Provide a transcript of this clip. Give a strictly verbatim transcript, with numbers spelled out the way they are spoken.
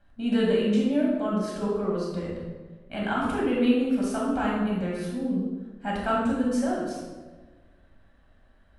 Neither the engineer nor the stoker was dead, and after remaining for some time in their swoon, had come to themselves.